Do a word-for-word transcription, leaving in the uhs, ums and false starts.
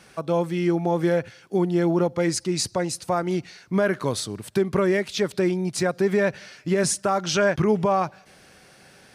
i umowie Unii Europejskiej z państwami Mercosur. W tym projekcie, w tej inicjatywie jest także próba